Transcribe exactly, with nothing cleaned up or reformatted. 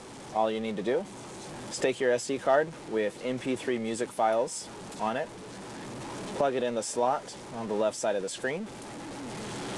All you need to do is take your S D card with M P three music files on it, plug it in the slot on the left side of the screen,